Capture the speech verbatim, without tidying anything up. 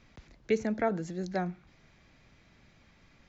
песня правда звезда